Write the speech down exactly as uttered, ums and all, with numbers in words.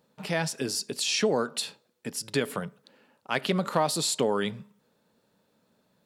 podcast is, it's short, it's different. I came across a story